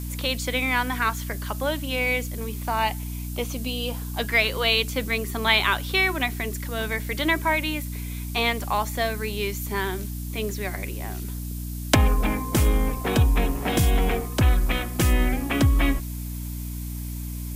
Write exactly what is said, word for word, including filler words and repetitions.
This cage sitting around the house for a couple of years, and we thought this would be a great way to bring some light out here when our friends come over for dinner parties, and also reuse some things we already own.